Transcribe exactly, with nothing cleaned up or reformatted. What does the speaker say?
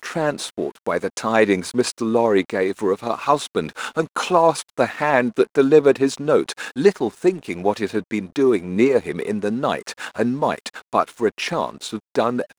transport by the tidings Mister Lorry gave her of her husband, and clasped the hand that delivered his note, little thinking what it had been doing near him in the night, and might, but for a chance, have done